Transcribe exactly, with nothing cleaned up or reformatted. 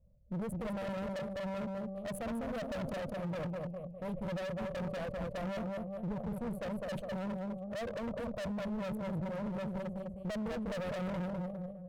جس کے معنی اسمبلی یا پنچایت میں ایک روایتی پنچایت ہوتا ہے جو خصوصاً کشمیر اور ان کے پرمانی مسئلے میں بندے وغیرہ میں